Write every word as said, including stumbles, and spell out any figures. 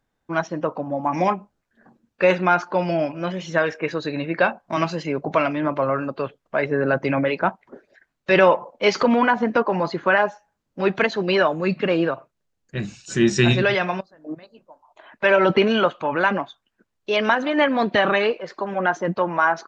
un acento como mamón, que es más como, no sé si sabes qué eso significa, o no sé si ocupan la misma palabra en otros países de Latinoamérica, pero es como un acento como si fueras muy presumido o muy creído. Eh, Sí, Así lo sí. llamamos en México, pero lo tienen los poblanos. Y en, más bien en Monterrey es como un acento más